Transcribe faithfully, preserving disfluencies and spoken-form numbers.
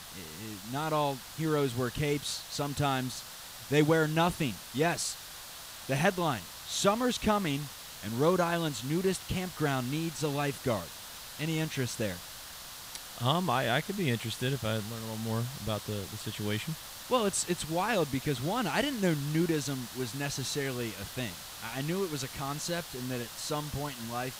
Not all heroes wear capes. Sometimes they wear nothing. Yes, the headline, summer's coming and Rhode Island's nudist campground needs a lifeguard. Any interest there? Um, I, I could be interested if I learn a little more about the, the situation. Well, it's it's wild because, one, I didn't know nudism was necessarily a thing. I knew it was a concept and that at some point in life